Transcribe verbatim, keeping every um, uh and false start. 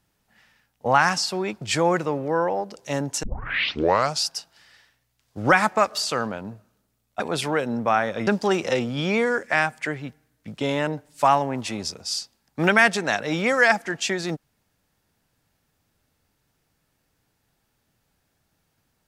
Last week, Joy to the World, and last wrap-up sermon that was written by a, simply a year after he began following Jesus. I mean, imagine that, a year after choosing